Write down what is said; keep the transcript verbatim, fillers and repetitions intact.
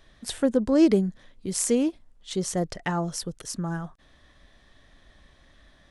"It's for the bleeding, you see," she said to Alice with a smile.